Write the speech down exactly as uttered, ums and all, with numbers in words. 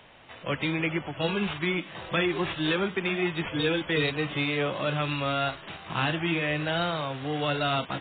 और team India की performance भी भाई उस लेवल पे नहीं रही जिस लेवल पे रहने चाहिए, और हम हार भी गए ना वो वाला